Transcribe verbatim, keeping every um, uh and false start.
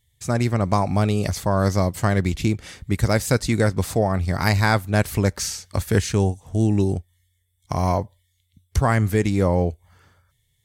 It's not even about money as far as uh, trying to be cheap, because I've said to you guys before on here, I have Netflix, official, Hulu, uh, Prime Video,